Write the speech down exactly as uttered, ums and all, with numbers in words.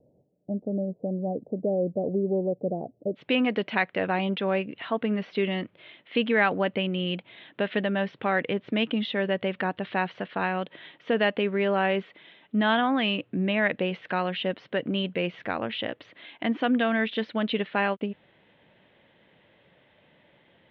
information right today, but we will look it up. It's being a detective. I enjoy helping the student figure out what they need, but for the most part, it's making sure that they've got the FAFSA filed so that they realize not only merit-based scholarships, but need-based scholarships. And some donors just want you to file the